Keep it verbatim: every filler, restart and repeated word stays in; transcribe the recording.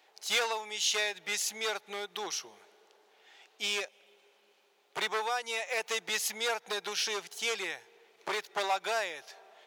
Тело умещает бессмертную душу, и пребывание этой бессмертной души в теле предполагает,